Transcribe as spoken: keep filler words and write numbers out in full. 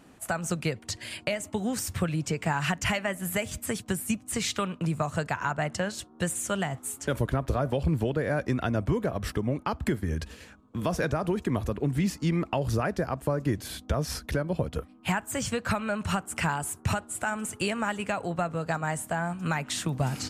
so gibt. Er ist Berufspolitiker, hat teilweise sechzig bis siebzig Stunden die Woche gearbeitet, bis zuletzt. Ja, vor knapp drei Wochen wurde er in einer Bürgerabstimmung abgewählt. Was er da durchgemacht hat und wie es ihm auch seit der Abwahl geht, das klären wir heute. Herzlich willkommen im Podcast, Potsdams ehemaliger Oberbürgermeister Mike Schubert.